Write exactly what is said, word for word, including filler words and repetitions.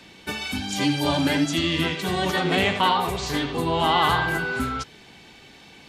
请我们记住这美好时光。